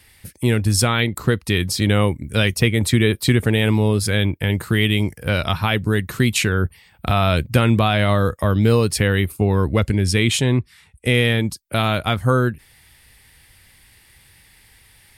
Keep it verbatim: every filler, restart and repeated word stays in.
you know, design cryptids, you know, like taking two di- two different animals and and creating a, a hybrid creature uh, done by our, our military for weaponization. And uh, I've heard